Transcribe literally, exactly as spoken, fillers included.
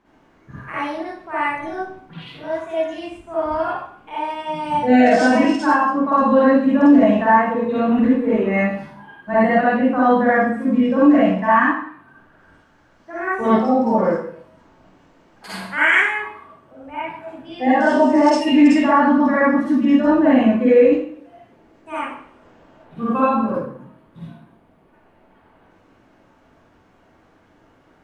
Aí no quadro você diz for... É, é para grifar, por favor, aqui também, tá? Que eu não grifei, né? Mas é para grifar o verbo subir também, tá? Por favor. Ah, o verbo subir... É para copiar o significado do verbo subir também, ok? Tá. Por favor.